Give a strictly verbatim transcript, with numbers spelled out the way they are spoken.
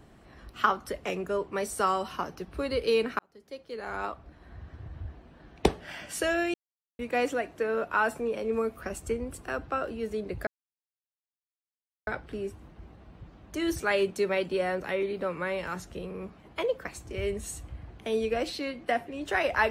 how to angle myself, how to put it in, how to take it out. So if you guys like to ask me any more questions about using the card, please do slide into my D Ms. I really don't mind asking any questions, and you guys should definitely try it. I